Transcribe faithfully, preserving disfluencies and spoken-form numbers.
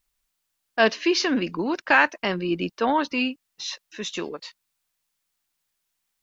It fisum wie goedkard en wie dy tongersdeis ferstjoerd.